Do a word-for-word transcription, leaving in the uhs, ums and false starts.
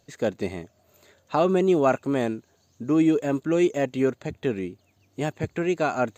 इस करते हैं। How many workman do you employ at your factory. यहाँ फैक्ट्री का अर्थ